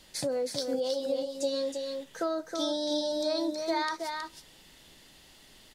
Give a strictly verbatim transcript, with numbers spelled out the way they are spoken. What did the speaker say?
for creating, cooking, and crafting.